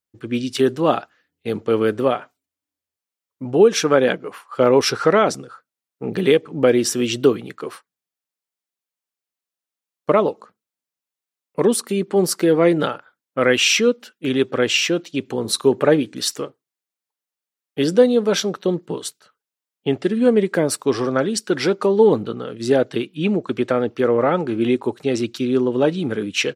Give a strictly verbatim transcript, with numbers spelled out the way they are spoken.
Победитель два, эм пэ вэ два. Больше варягов, хороших разных. Глеб Борисович Дойников. Пролог. Русско-японская война. Расчет или просчет японского правительства. Издание «Вашингтон-Пост». Интервью американского журналиста Джека Лондона, взятое им у капитана первого ранга великого князя Кирилла Владимировича,